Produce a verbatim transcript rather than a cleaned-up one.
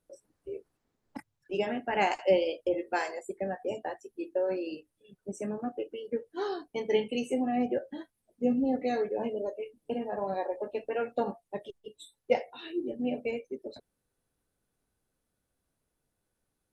Dígame para eh, el baño, así que Matías estaba chiquito y me decía, mamá, pipí, y yo, ¡oh! Entré en crisis una vez, yo, ¡oh! Dios mío, ¿qué hago? Yo, ay, ¿verdad que eres varón? Agarré cualquier pero toma, aquí, ya, ay, Dios mío, qué éxito.